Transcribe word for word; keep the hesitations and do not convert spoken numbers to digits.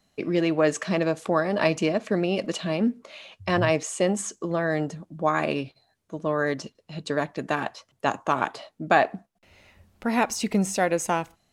it really was kind of a foreign idea for me at the time. And I've since learned why the Lord had directed that, that thought. But perhaps you can start us off